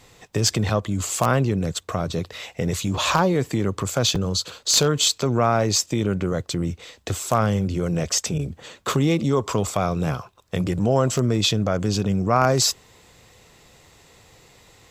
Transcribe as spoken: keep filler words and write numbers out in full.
This can help you find your next project, and if you hire theater professionals, search the Rise Theater directory to find your next team. Create your profile now and get more information by visiting Rise.